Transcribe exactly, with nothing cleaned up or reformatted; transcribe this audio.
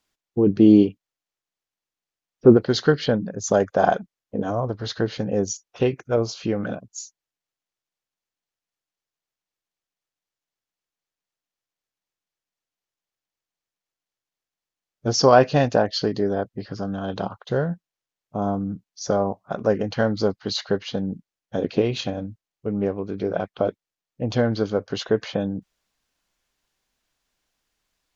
would be, so the prescription is like that, you know, the prescription is take those few minutes. And so I can't actually do that because I'm not a doctor. Um, so uh, like in terms of prescription medication, wouldn't be able to do that. But in terms of a prescription,